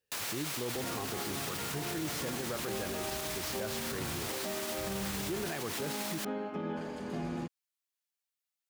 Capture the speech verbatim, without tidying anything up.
Big global conferences where countries send their representatives to discuss trade deals. Jim and I were just too...